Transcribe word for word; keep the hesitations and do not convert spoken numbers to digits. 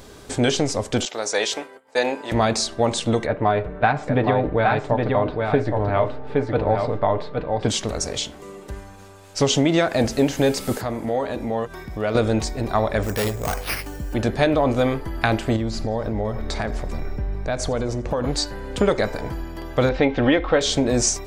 definitions of digitalization, then you might want to look at my last at video my where last I talked video about where physical health, physical but also health, about but also digitalization. Social media and internet become more and more relevant in our everyday life. We depend on them and we use more and more time for them. That's why it is important to look at them. But I think the real question is,